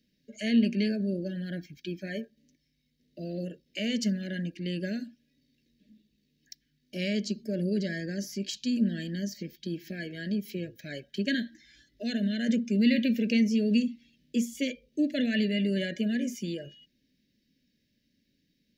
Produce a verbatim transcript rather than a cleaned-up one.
L निकलेगा वो होगा हमारा फिफ्टी फाइव और एच हमारा निकलेगा एच इक्वल हो जाएगा सिक्सटी माइनस फिफ्टी फाइव यानी फाइव, ठीक है ना। और हमारा जो क्यूमुलेटिव फ्रिक्वेंसी होगी इससे ऊपर वाली वैल्यू हो जाती है हमारी सी एफ।